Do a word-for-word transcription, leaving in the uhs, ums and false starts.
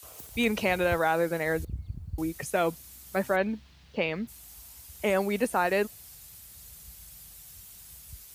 be in Canada rather than Arizona week. So my friend came and we decided